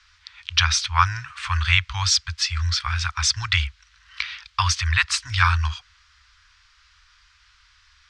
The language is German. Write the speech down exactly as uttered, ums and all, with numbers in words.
Just One von Repos bzw. Asmodee. Aus dem letzten Jahr noch